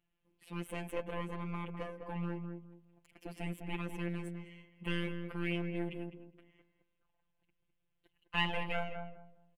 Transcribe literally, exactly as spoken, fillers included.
su esencia a través de la marca, como sus inspiraciones de Korean Beauty. Alegar